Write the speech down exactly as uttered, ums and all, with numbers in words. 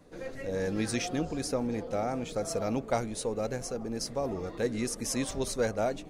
É, não existe nenhum policial militar no estado de Ceará, no cargo de soldado, recebendo esse valor. Até disse que se isso fosse verdade,